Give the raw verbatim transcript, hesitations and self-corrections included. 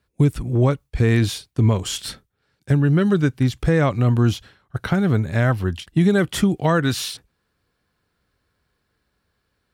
with what pays the most. And remember that these payout numbers are kind of an average. You can have two artists